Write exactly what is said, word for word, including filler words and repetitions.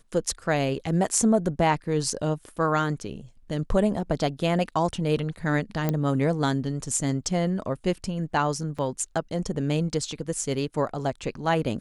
Foots Cray and met some of the backers of Ferranti, then putting up a gigantic alternating current dynamo near London to send ten or fifteen thousand volts up into the main district of the city for electric lighting.